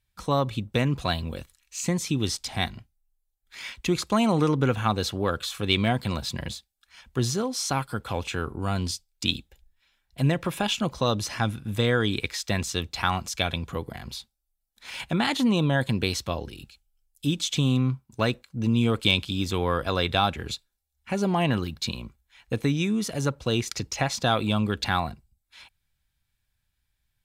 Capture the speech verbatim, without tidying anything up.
club he'd been playing with since he was ten. To explain a little bit of how this works for the American listeners, Brazil's soccer culture runs deep, and their professional clubs have very extensive talent scouting programs. Imagine the American Baseball League. Each team, like the New York Yankees or L A Dodgers, has a minor league team that they use as a place to test out younger talent.